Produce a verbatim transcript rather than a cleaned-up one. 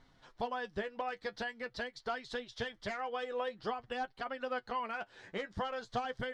Followed then by Katanga Tex, Dacey's Chief, Taraway lead dropped out, coming to the corner. In front is Typhoon.